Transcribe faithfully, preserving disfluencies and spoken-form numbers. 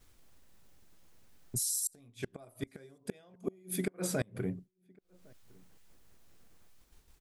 Sim, tipo, ah, fica aí um tempo e fica pra sempre.